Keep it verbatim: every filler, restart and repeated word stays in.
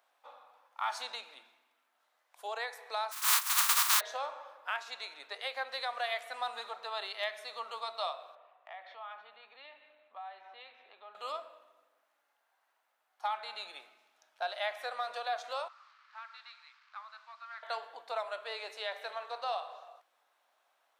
আশি degree four x plus একশো আশি ডিগ্রি। তো এখান থেকে আমরা x এর মান বের করতে পারি x ইকুয়াল টু কত একশো আশি degree by six equal to thirty degree. তাহলে x এর মান চলে আসলো থার্টি ডিগ্রি। আমাদের প্রথমে একটা উত্তর আমরা পেয়ে গেছি, x এর মান কত